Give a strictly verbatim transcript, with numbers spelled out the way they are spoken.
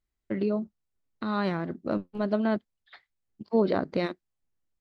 कर लियो। हाँ यार, ब- मतलब ना वो हो जाते हैं।